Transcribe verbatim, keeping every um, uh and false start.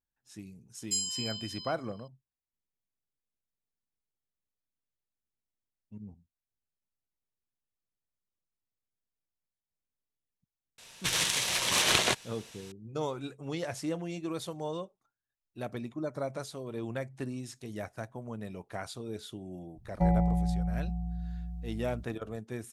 sin, sin, sin anticiparlo, ¿no? Mm. Ok. No, l- muy, así a muy grueso modo, la película trata sobre una actriz que ya está como en el ocaso de su carrera profesional. Ella anteriormente